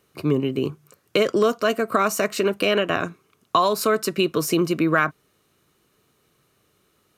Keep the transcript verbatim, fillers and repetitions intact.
community. It looked like a cross-section of Canada. All sorts of people seemed to be wrapped.